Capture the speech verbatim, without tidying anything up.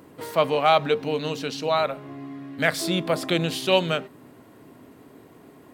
favorable pour nous ce soir. Merci parce que nous sommes